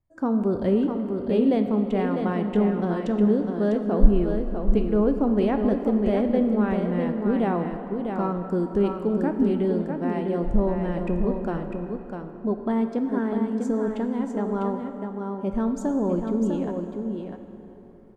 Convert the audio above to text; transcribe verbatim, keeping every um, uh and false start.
Không vừa ý, ý lên phong trào bài trung ở trong nước với khẩu hiệu tuyệt đối không vì áp lực kinh tế bên ngoài mà cúi đầu, còn cự tuyệt cung cấp nhựa đường và dầu thô mà Trung Quốc cần. Mục ba chấm hai Liên Xô trấn áp Đông Âu, hệ thống xã hội chủ nghĩa.